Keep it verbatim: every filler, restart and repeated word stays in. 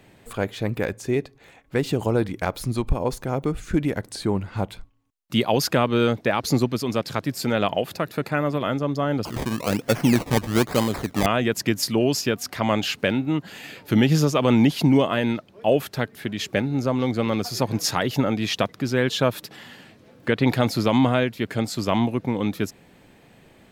Frank Schenker erzählt, welche Rolle die Erbsensuppe-Ausgabe für die Aktion hat. Die Ausgabe der Erbsensuppe ist unser traditioneller Auftakt für Keiner soll einsam sein. Das ist ein öffentlichkeitswirksames Signal. Jetzt geht's los, jetzt kann man spenden. Für mich ist das aber nicht nur ein Auftakt für die Spendensammlung, sondern es ist auch ein Zeichen an die Stadtgesellschaft. Göttingen kann Zusammenhalt, wir können zusammenrücken und wir